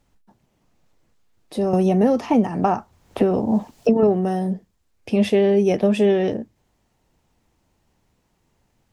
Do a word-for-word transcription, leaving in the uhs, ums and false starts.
就也没有太难吧。就因为我们平时也都是